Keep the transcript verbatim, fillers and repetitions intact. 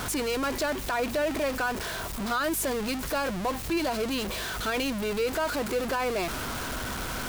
सिनेमाच्या टायटल ट्रॅकान म्हान संगीतकार बप्पी लाहिरी हांणी विवेका खातीर गायलें.